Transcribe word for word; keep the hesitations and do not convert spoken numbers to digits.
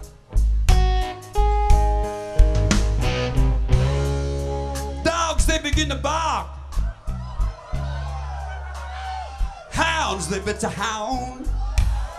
Dogs, they begin to bark. Hounds, they bit to hound.